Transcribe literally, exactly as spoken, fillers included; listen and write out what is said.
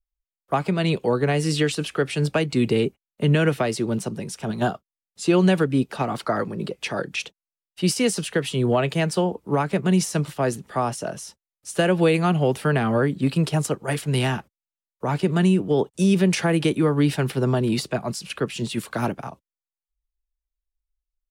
Rocket Money organizes your subscriptions by due date and notifies you when something's coming up, so you'll never be caught off guard when you get charged. If you see a subscription you want to cancel, Rocket Money simplifies the process. Instead of waiting on hold for an hour, you can cancel it right from the app. Rocket Money will even try to get you a refund for the money you spent on subscriptions you forgot about.